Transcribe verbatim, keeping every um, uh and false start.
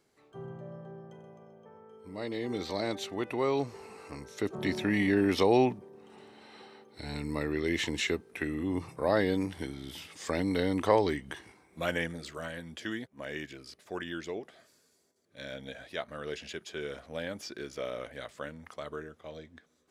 My name is Lance Whitwell. I'm fifty-three years old, and my relationship to Ryan is friend and colleague. My name is Ryan Toohey. My age is forty years old, and yeah, my relationship to Lance is uh, yeah, friend, collaborator, colleague.